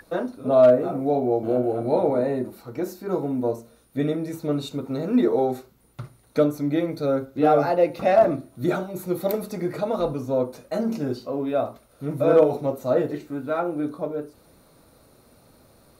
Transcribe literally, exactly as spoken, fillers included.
Nein, wow, wow, wow, wow, wow, ey, du vergisst wiederum was. Wir nehmen diesmal nicht mit dem Handy auf. Ganz im Gegenteil. Wir ja. haben eine Cam. Wir haben uns eine vernünftige Kamera besorgt. Endlich. Oh ja. Wurde äh, auch mal Zeit. Ich würde sagen, wir kommen jetzt